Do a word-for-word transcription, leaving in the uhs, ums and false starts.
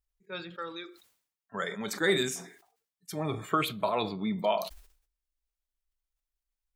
Goes you for a loop. Right, and what's great is it's one of the first bottles we bought.